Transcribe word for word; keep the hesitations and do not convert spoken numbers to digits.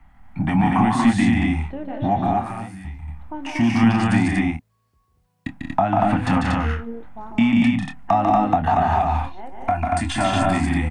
Democracy Day, Workers, Children's Day, Al-Fitr, Eid al-Adha, and Teachers Day.